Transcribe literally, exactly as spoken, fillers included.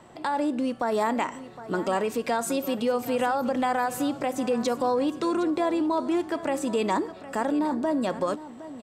Ari Dwi Payana mengklarifikasi video viral bernarasi Presiden Jokowi turun dari mobil kepresidenan karena bannya bot.